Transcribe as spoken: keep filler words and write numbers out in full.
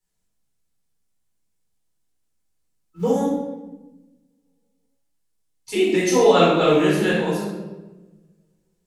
No, sí, de hecho a, a algunos se les conoce.